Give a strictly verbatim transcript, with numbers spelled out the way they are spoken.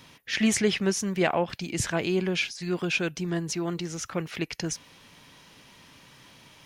Schließlich müssen wir auch die israelisch-syrische Dimension dieses Konfliktes